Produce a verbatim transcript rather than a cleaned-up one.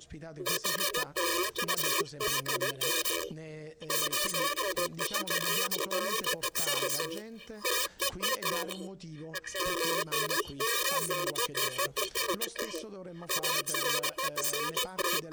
ospitato in questa città mi ha detto sempre un numero. Eh, eh, quindi diciamo che dobbiamo solamente portare la gente qui e dare un motivo perché rimanga qui almeno qualche giorno. Lo stesso dovremmo fare per eh, le parti del